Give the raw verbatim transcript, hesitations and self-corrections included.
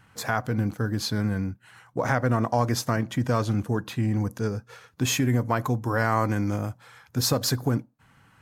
what's happened in Ferguson and what happened on August ninth, two thousand fourteen with the, the shooting of Michael Brown and the, the subsequent